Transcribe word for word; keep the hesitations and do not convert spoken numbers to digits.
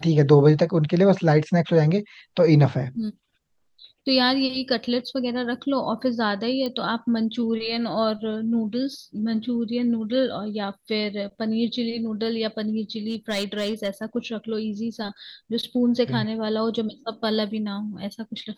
ठीक है, दो बजे तक उनके लिए बस लाइट स्नैक्स हो जाएंगे तो इनफ है। हम्म, तो यार यही कटलेट्स वगैरह रख लो, और फिर ज्यादा ही है तो आप मंचूरियन और नूडल्स, मंचूरियन नूडल और या फिर पनीर चिली नूडल या पनीर चिली फ्राइड राइस, ऐसा कुछ रख लो इजी सा, जो स्पून से खाने वाला हो, जो मतलब वाला भी ना हो, ऐसा कुछ रख